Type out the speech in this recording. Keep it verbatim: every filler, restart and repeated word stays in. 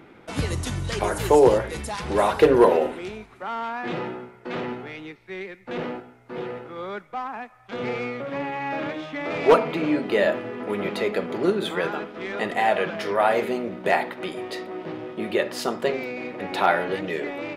Part four, rock and roll. What do you get when you take a blues rhythm and add a driving backbeat? You get something entirely new.